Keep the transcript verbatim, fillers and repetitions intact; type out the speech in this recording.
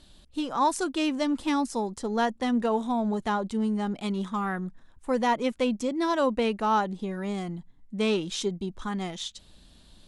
He also gave them counsel to let them go home without doing them any harm, for that if they did not obey God herein, they should be punished.